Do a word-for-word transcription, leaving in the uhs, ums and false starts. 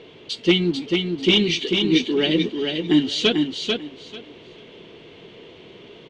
tinged, tinged, tinged, tinged red, red, and soot, and soot.